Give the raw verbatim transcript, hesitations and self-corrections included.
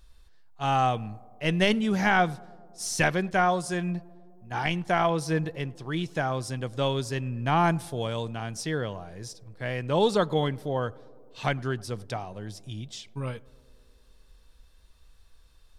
Um, and then you have seven thousand, nine thousand, and three thousand of those in non-foil, non-serialized, okay? And those are going for hundreds of dollars each. Right.